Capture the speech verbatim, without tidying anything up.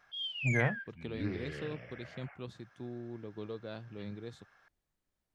¿Ya? Porque los ingresos, por ejemplo, si tú lo colocas los ingresos